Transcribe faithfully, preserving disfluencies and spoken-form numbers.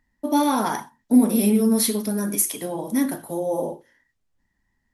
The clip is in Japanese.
は、主に営業の仕事なんですけど、なんかこう、